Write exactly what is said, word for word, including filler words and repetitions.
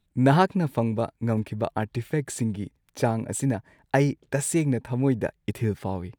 ꯅꯍꯥꯛꯅ ꯐꯪꯕ ꯉꯝꯈꯤꯕ ꯑꯥꯔꯇꯤꯐꯦꯛꯁꯤꯡꯒꯤ ꯆꯥꯡ ꯑꯁꯤꯅ ꯑꯩ ꯇꯁꯦꯡꯅ ꯊꯃꯣꯏꯗ ꯏꯊꯤꯜ ꯐꯥꯎꯏ꯫